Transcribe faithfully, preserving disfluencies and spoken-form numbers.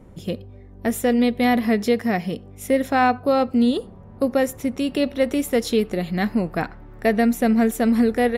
है। असल में प्यार हर जगह है, सिर्फ आपको अपनी उपस्थिति के प्रति सचेत रहना होगा। कदम संभल संभल कर